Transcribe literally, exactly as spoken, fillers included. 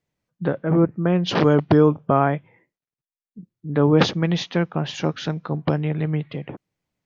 The abutments were built by the Westminster Construction Company Limited.